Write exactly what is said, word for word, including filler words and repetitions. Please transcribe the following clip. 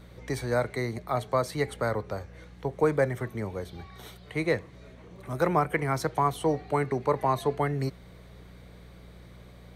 तीस हज़ार के आसपास ही एक्सपायर होता है, तो कोई बेनिफिट नहीं होगा इसमें, ठीक है। अगर मार्केट यहाँ से पाँच सौ पॉइंट ऊपर, पाँच सौ पॉइंट नीचे